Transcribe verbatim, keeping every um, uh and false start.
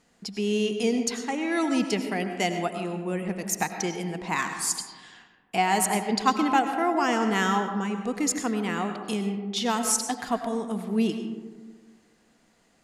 to be entirely different than what you would have expected in the past. As I've been talking about for a while now, my book is coming out in just a couple of weeks.